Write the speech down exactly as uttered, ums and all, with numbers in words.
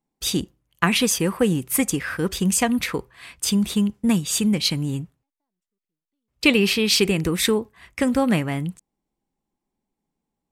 P， 而是学会与自己和平相处，倾听内心的声音。这里是十点读书，更多美文